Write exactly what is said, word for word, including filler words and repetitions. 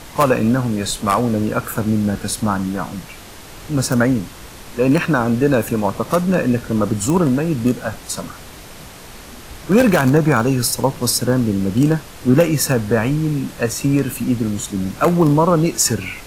قال إنهم يسمعونني أكثر مما تسمعني يا عمر. هم سامعين، لأن إحنا عندنا في معتقدنا إنك لما بتزور الميت بيبقى سمع. ويرجع النبي عليه الصلاة والسلام للمدينة ويلاقي سبعين أسير في إيد المسلمين. أول مرة نأسر